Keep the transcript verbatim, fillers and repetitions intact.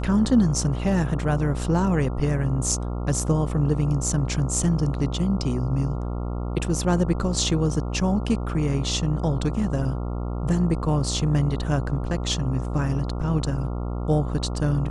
Countenance and hair had rather a flowery appearance, as though from living in some transcendently genteel mill. It was rather because she was a chalky creation altogether, than because she mended her complexion with violet powder, or had turned